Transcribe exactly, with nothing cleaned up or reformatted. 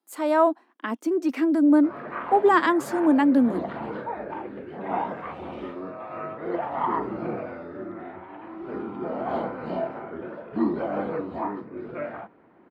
सायाव आथिं दिखांदोंमोन, अब्ला आं सोमोनांदोंमोन।